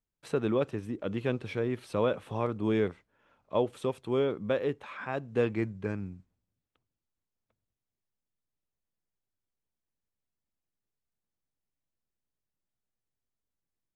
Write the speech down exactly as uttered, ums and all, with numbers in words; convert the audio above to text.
بس دلوقتي دي اديك انت شايف، سواء في هاردوير او في سوفت وير بقت حادة جدا.